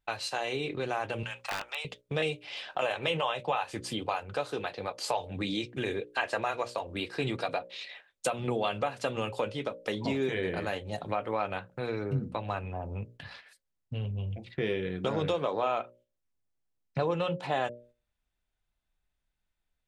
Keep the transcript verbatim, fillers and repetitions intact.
อ่ะใช้เวลาดำเนินการไม่ไม่อะไรอะไม่น้อยกว่าสิบสี่วันก็คือหมายถึงแบบสองวีคหรืออาจจะมากกว่าสองวีคขึ้นอยู่กับแบบจำนวนป่ะจำนวนคนที่แบบไปโอเคยื่นหรืออะไรเงี้ยวัดว่านะเอออืมประมาณนั้นอืมโอเคได้แล้วคุณต้นแบบว่าแล้วคุณต้นแพลน